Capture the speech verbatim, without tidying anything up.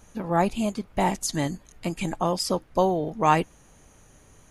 The right-handed batsman and can also bowl right.